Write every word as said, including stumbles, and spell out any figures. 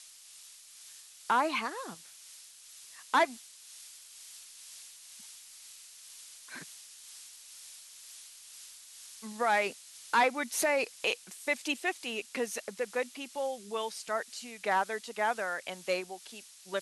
I have. I've Right. I would say it fifty fifty 'cause the good people will start to gather together and they will keep